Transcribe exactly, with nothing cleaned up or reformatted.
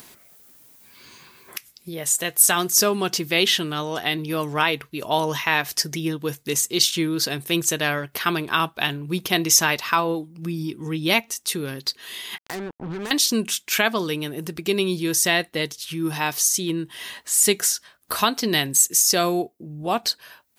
Yes, that sounds so motivational, and you're right. We all have to deal with these issues and things that are coming up, and we can decide how we react to it. And you mentioned traveling, and at the beginning you said that you have seen six continents. So what